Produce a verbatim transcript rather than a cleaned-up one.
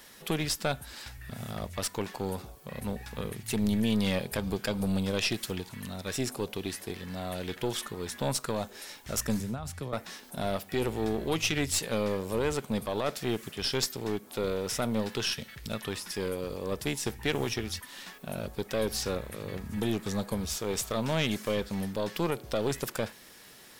туриста, поскольку, ну, тем не менее, как бы, как бы мы ни рассчитывали там, на российского туриста или на литовского, эстонского, скандинавского, в первую очередь в Рязань и по Латвии путешествуют сами латыши. Да, то есть латвийцы в первую очередь пытаются ближе познакомиться со своей страной, и поэтому Балтур – это та выставка,